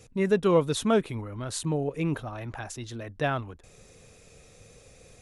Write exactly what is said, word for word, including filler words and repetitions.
Near the door of the smoking room, a small incline passage led downward.